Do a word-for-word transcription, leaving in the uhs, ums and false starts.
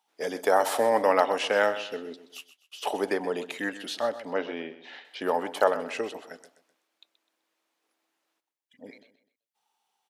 Et elle était à fond dans la recherche, euh, trouver des molécules, tout ça. Et puis moi, j'ai j'ai eu envie de faire la même chose, en fait.